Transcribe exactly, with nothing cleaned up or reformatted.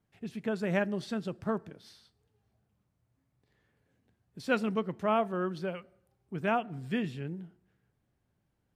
It's because they had no sense of purpose. It says in the book of Proverbs that without vision,